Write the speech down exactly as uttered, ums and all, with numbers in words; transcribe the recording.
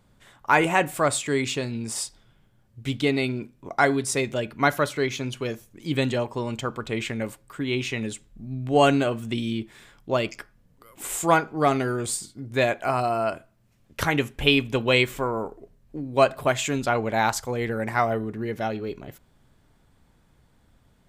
I had frustrations beginning, I would say, like, my frustrations with evangelical interpretation of creation is one of the, like, front runners that uh, kind of paved the way for what questions I would ask later and how I would reevaluate my